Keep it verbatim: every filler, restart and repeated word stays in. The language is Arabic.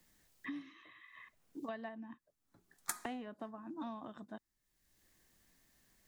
ولا أنا. أيوه طبعًا، آه أخضر.